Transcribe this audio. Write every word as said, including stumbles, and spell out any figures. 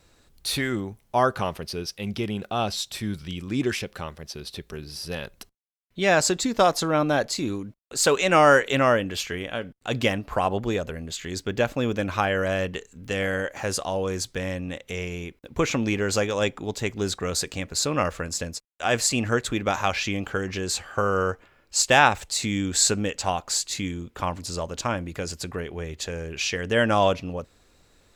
to our conferences and getting us to the leadership conferences to present. Yeah, so two thoughts around that too. So in our in our industry, again, probably other industries, but definitely within higher ed, there has always been a push from leaders. Like, like we'll take Liz Gross at Campus Sonar, for instance. I've seen her tweet about how she encourages her staff to submit talks to conferences all the time because it's a great way to share their knowledge and what